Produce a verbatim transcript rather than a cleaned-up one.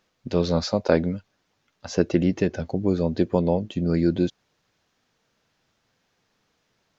Dans un syntagme, un satellite est un composant dépendant du noyau dessus.